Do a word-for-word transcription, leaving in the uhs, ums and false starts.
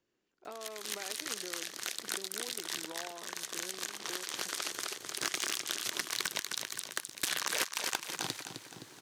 Um, but I think the the wound is raw. It shouldn't go